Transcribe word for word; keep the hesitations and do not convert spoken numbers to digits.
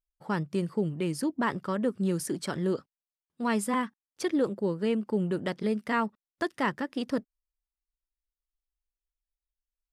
khoản tiền khủng để giúp bạn có được nhiều sự chọn lựa. Ngoài ra, chất lượng của game cùng được đặt lên cao, tất cả các kỹ thuật